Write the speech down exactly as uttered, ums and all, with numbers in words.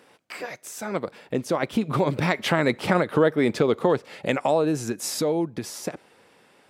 God, son of a... And so I keep going back trying to count it correctly until the chorus, and all it is is it's so deceptive.